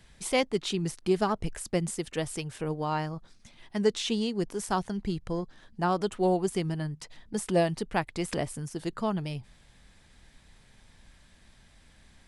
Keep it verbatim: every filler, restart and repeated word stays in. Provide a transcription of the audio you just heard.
She said that she must give up expensive dressing for a while, and that she, with the southern people, now that war was imminent, must learn to practice lessons of economy.